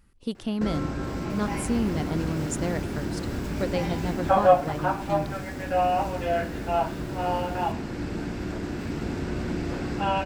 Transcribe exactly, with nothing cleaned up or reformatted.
He came in, not seeing that anyone was there at first, for they had never thought of lighting a candle.